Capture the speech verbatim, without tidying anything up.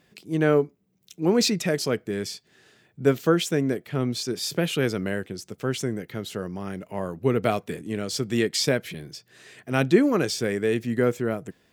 You know, when we see texts like this, the first thing that comes to, especially as Americans, the first thing that comes to our mind are, what about this? You know, so the exceptions. And I do want to say that if you go throughout the